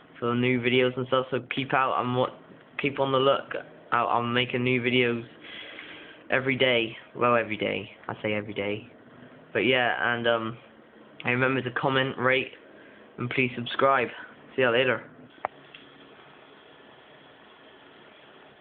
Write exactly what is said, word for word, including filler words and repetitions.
for new videos and stuff. So keep out and what keep on the look. I'll, I'm making new videos every day. Well, every day. I say every day. But yeah, and um, and remember to comment, rate, and please subscribe. See you later.